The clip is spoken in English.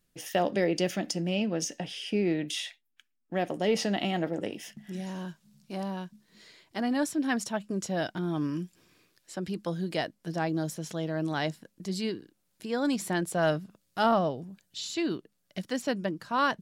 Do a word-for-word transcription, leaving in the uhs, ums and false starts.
felt very different to me was a huge revelation and a relief. Yeah. Yeah. And I know sometimes talking to um, some people who get the diagnosis later in life, did you feel any sense of, oh, shoot, if this had been caught